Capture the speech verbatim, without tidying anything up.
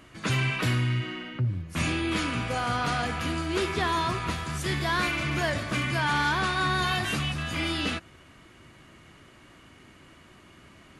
Baju hijau sedang bertugas.